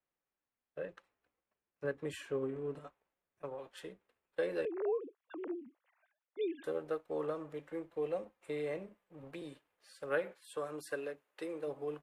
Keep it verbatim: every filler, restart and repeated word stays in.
right? Let me show you the worksheet. Guys, I insert the column between column A and B, so, right? So I'm selecting the whole